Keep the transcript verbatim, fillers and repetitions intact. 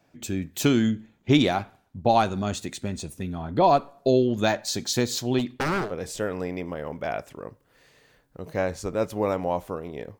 to to here, buy the most expensive thing I got, all that successfully. But I certainly need my own bathroom. Okay, so that's what I'm offering you.